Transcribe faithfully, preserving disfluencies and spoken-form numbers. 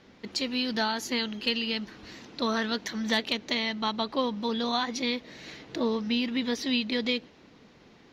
बच्चे भी उदास हैं उनके लिए। तो हर वक्त हमजा कहते हैं बाबा को बोलो आ जाए। तो मीर भी बस वीडियो देख